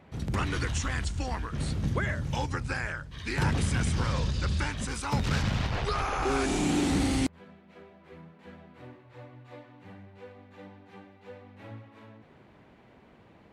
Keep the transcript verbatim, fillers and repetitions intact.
Run to the transformers! Where? Over there! The access road! The fence is open! Run!